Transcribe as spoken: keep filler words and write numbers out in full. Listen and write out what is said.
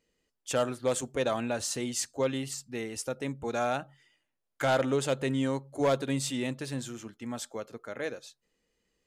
Charles lo ha superado en las seis qualis de esta temporada. Carlos ha tenido cuatro incidentes en sus últimas cuatro carreras.